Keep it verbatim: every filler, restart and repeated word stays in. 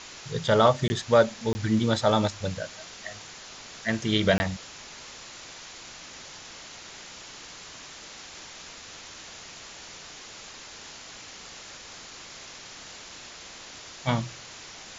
चलाओ, फिर उसके बाद वो भिंडी मसाला मस्त बन जाता है। मैंने तो यही बना है। हाँ।